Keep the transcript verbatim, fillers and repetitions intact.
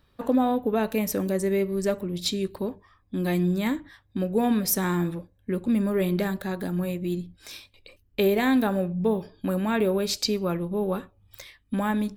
Bakomawo okubaako ensonga ze beebuuza ku lukiiko nga nnya mu gw'omusanvu lukumi mu lwenda nkaaga mu ebiri era nga mu bo mwe mwali Oweekitiibwa Lubowa, Mwami